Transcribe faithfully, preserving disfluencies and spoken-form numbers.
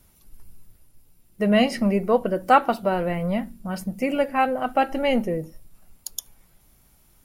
De minsken dy't boppe de tapasbar wenje, moasten tydlik har in appartemint út.